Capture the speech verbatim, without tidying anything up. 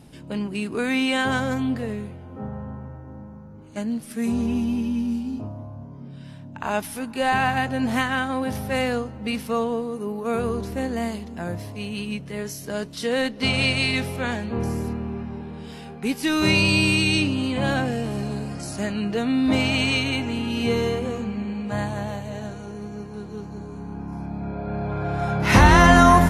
when we were younger and free. I've forgotten how it felt before the world fell at our feet. There's such a difference between us and a million miles. Hello